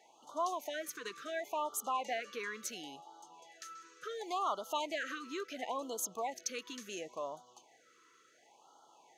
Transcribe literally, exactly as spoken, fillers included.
Qualifies for the Carfax buyback guarantee. Call now to find out how you can own this breathtaking vehicle.